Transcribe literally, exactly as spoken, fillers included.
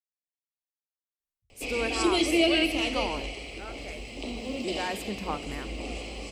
Storehouse. Okay. You guys can talk now.